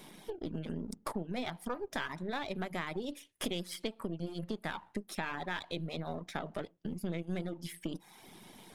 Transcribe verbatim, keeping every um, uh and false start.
come affrontarla e magari crescere con un'identità più chiara e meno, cioè, meno difficile.